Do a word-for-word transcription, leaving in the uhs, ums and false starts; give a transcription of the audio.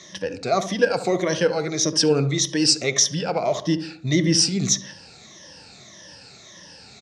Welt. Ja, viele erfolgreiche Organisationen wie SpaceX, wie aber auch die Navy Seals